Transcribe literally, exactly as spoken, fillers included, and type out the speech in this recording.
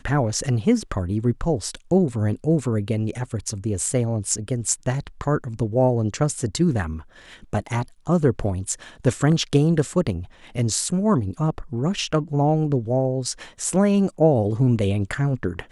Powys and his party repulsed over and over again the efforts of the assailants against that part of the wall entrusted to them, but at other points the French gained a footing, and swarming up rushed along the walls, slaying all whom they encountered,